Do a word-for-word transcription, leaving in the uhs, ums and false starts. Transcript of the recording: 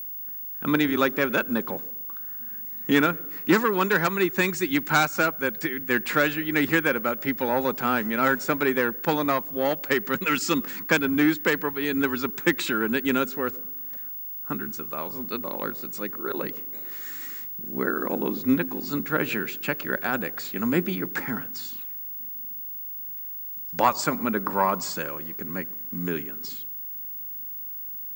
How many of you like to have that nickel? You know? You ever wonder how many things that you pass up that they're treasure? You know, you hear that about people all the time. You know, I heard somebody there pulling off wallpaper, and there was some kind of newspaper, and there was a picture, and it, you know, it's worth hundreds of thousands of dollars. It's like, really? Where are all those nickels and treasures? Check your attics. You know, maybe your parents bought something at a garage sale. You can make millions.